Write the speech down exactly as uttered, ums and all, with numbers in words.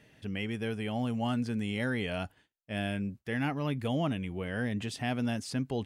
So maybe they're the only ones in the area and they're not really going anywhere. And just having that simple